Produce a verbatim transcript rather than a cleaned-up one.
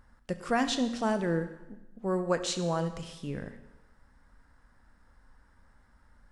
The crash and clatter were what she wanted to hear.